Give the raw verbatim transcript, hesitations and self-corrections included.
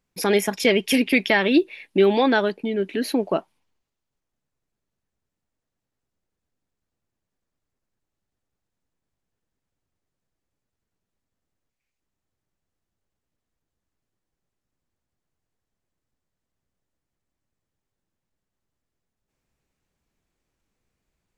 On s'en est sorti avec quelques caries, mais au moins on a retenu notre leçon, quoi.